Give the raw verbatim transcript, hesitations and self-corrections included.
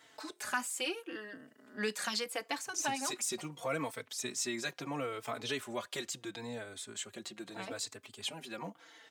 coup tracer le trajet de cette personne, c'est, par exemple. C'est, c'est tout le problème, en fait. C'est, c'est exactement le... Enfin, déjà, il faut voir quel type de données, euh, sur quel type de données ouais. se base cette application, évidemment.